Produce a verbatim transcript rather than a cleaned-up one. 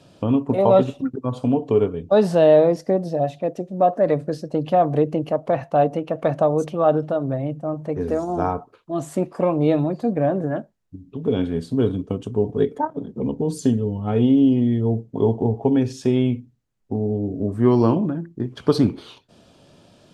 Mano, por Eu falta de acho. coordenação motora, velho. Pois é, é isso que eu ia dizer. Acho que é tipo bateria, porque você tem que abrir, tem que apertar e tem que apertar o outro lado também. Então tem que ter um, Exato. uma sincronia muito grande, né? Muito grande, é isso mesmo. Então, tipo, eu falei, cara, eu não consigo. Aí eu, eu, eu comecei o, o violão, né? E, tipo assim,